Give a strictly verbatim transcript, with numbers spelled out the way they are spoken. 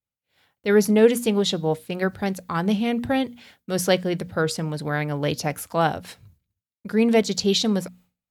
There was no distinguishable fingerprints on the handprint. Most likely the person was wearing a latex glove. Green vegetation was